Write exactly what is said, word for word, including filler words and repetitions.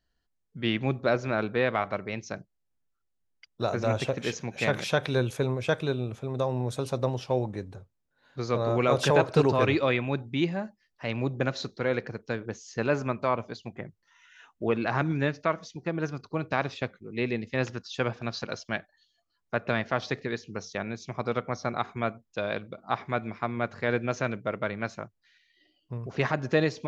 بيموت بأزمة قلبية بعد أربعين سنة. لا لازم ده تكتب شك اسمه شك كامل. شكل الفيلم شكل الفيلم ده والمسلسل ده مشوق جدا. بالظبط، انا انا ولو اتشوقت كتبت له كده. طريقة يموت بيها هيموت بنفس الطريقة اللي كتبتها بيها، بس لازم تعرف اسمه كامل. والأهم من إن أنت تعرف اسمه كامل، لازم تكون أنت عارف شكله. ليه؟ لأن في ناس بتتشابه في نفس الأسماء. فأنت ما ينفعش تكتب اسم بس، يعني اسم حضرتك مثلا أحمد، آه، الب- أحمد محمد خالد مثلا البربري مثلا، مم. وفي حد تاني اسمه